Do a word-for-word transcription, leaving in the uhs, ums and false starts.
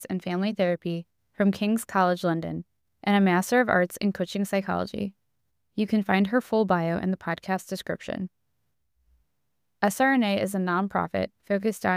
Arts and Family Therapy from King's College London and a Master of Arts in Coaching Psychology. You can find her full bio in the podcast description. S R N A is a nonprofit focused on